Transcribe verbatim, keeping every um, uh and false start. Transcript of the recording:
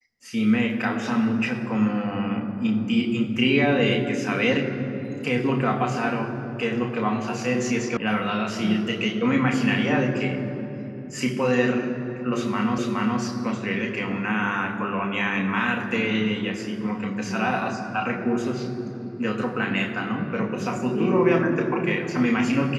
Sí me causa mucha como inti intriga de que saber qué es lo que va a pasar o qué es lo que vamos a hacer, si es que la verdad así de que yo me imaginaría de que sí poder los humanos humanos construir de que una colonia en Marte y así como que empezar a a sacar recursos de otro planeta, ¿no? Pero, pues, a futuro, obviamente, porque, o sea, me imagino